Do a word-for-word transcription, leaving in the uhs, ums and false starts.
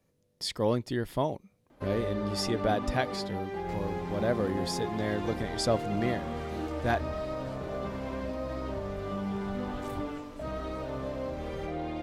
scrolling through your phone, right? And you see a bad text or, or whatever, you're sitting there looking at yourself in the mirror. That